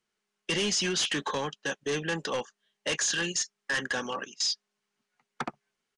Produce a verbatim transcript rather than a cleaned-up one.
It is used to record the wavelength of X-rays and gamma rays.